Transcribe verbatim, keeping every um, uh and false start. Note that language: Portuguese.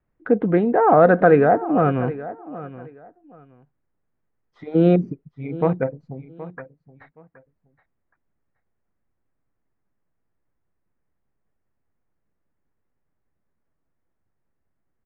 Canto bem da hora, tá ligado, mano? Sim, sim, sim, importante, sim, importante.